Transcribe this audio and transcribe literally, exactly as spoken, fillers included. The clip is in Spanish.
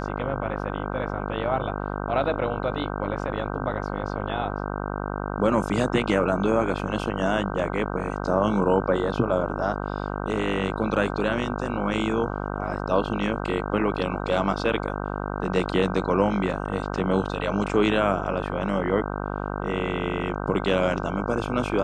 sí que me parecería interesante llevarla. Ahora te pregunto a ti, ¿cuáles serían tus vacaciones soñadas? Bueno, fíjate que hablando de vacaciones soñadas, ya que pues he estado en Europa y eso, la verdad, eh, contradictoriamente no he ido a Estados Unidos, que es pues lo que nos queda más cerca, desde aquí, desde Colombia. Este, me gustaría mucho ir a, a la ciudad de Nueva York, eh, porque la verdad me parece una ciudad